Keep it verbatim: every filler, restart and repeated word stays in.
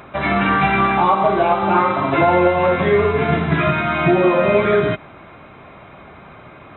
我也生頭攞攞腰，